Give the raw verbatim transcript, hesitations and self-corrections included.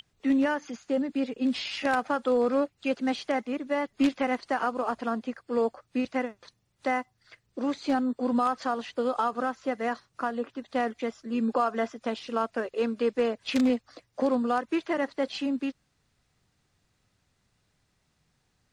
dünya sistemi bir inkişafa doğru getməkdədir və bir tərəfdə Avro-Atlantik blok, bir tərəfdə Rusiyanın qurmağa çalışdığı Avrasiya və ya kollektiv təhlükəsizlik müqaviləsi təşkilatı, M D B kimi qurumlar, bir tərəfdə Çin, bir